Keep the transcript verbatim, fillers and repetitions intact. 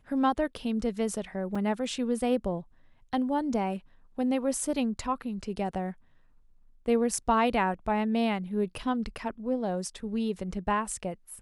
Her mother came to visit her whenever she was able, and one day, when they were sitting talking together, they were spied out by a man who had come to cut willows to weave into baskets.